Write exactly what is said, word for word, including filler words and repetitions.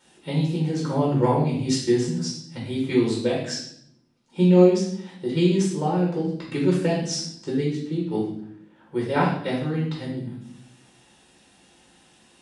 Anything has gone wrong in his business and he feels vexed. He knows that he is liable to give offense to these people without ever intending it.